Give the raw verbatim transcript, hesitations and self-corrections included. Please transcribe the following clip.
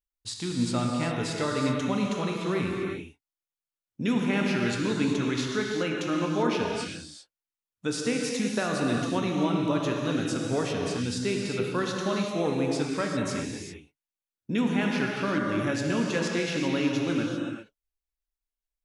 Students on campus starting in twenty twenty-three. New Hampshire is moving to restrict late-term abortions. The state's two thousand twenty-one budget limits abortions in the state to the first twenty-four weeks of pregnancy. New Hampshire currently has no gestational age limit.